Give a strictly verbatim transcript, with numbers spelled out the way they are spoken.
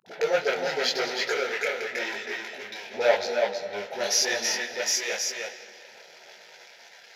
Morte, morte, de coincer, coincer, coincer.